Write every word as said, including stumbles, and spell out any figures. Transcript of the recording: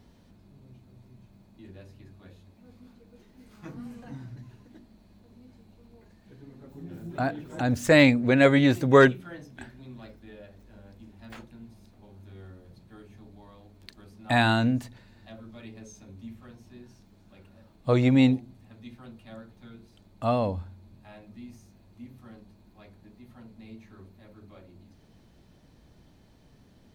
Yeah, that's his question. I, I'm saying whenever you use the word. The difference between like the uh, inhabitants of the spiritual world, the personalities, and everybody has some differences. Like oh, you mean have different characters. Oh. And these different, like the different nature of everybody.